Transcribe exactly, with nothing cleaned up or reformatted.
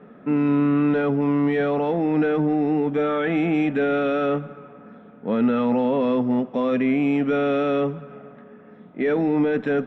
إنهم يرونه بعيدا ونراه قريبا يوم تكون